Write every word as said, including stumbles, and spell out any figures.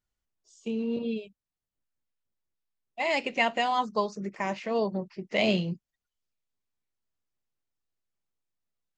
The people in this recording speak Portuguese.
Sim. É, que tem até umas bolsas de cachorro que tem.